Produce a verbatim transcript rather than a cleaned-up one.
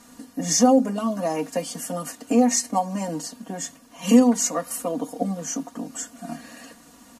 zo belangrijk dat je vanaf het eerste moment dus heel zorgvuldig onderzoek doet. Ja.